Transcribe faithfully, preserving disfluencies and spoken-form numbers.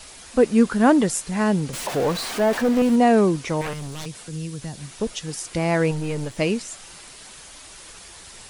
But you can understand, of course, there can be no joy in life for me with that butcher staring me in the face.